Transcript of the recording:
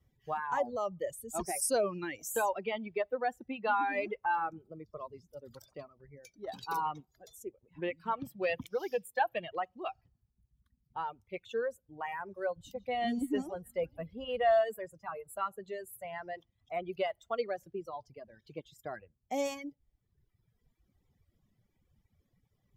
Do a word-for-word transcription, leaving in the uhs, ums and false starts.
Wow. I love this. This okay. is so nice. So again, you get the recipe guide. Mm-hmm. um, let me put all these other books down over here. Yeah. Um, Let's see what we have. But it comes with really good stuff in it. Like, look, um, pictures, lamb grilled chicken, mm-hmm. sizzling steak fajitas, there's Italian sausages, salmon, and you get twenty recipes all together to get you started. And